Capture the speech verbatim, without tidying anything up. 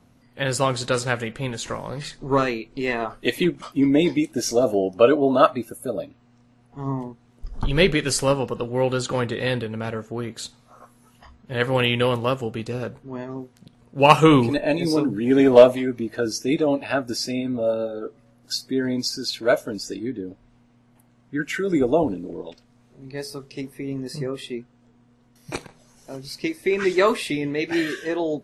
And as long as it doesn't have any penis drawings. Right, yeah. If you you may beat this level, but it will not be fulfilling. Oh. You may beat this level, but the world is going to end in a matter of weeks. And everyone you know and love will be dead. Well... Wahoo! Can anyone a... really love you because they don't have the same uh, experiences to reference that you do? You're truly alone in the world. I guess I'll keep feeding this Yoshi. I'll just keep feeding the Yoshi, and maybe it'll